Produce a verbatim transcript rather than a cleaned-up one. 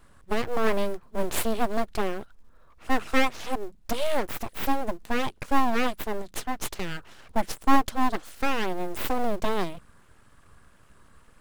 That morning, when she had looked out, Fairfax had danced at some of the bright clear lights on the church tower, which foretold a fine and sunny day.